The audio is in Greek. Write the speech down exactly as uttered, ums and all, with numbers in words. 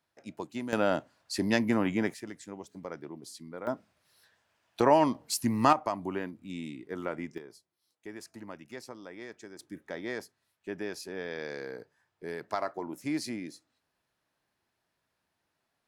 υποκείμενα σε μια κοινωνική εξέλιξη όπως την παρατηρούμε σήμερα, τρών στη μάπα που λένε οι Ελλαδίτες και τις κλιματικές αλλαγές και τις πυρκαγιές και τις ε, ε, παρακολουθήσεις